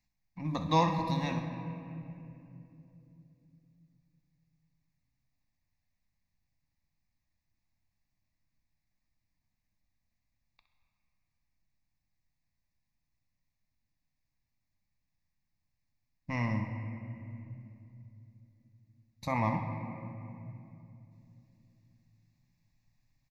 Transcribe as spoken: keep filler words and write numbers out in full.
B- Doğru, katılıyorum. Hmm, tamam.